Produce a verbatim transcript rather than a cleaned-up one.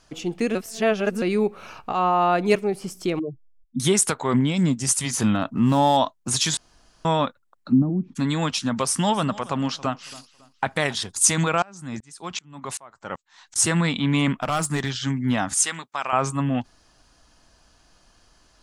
Очень ты расширяешь свою а, нервную систему. Есть такое мнение, действительно, но зачастую научно не очень обосновано, потому что, опять же, все мы разные, здесь очень много факторов. Все мы имеем разный режим дня, все мы по-разному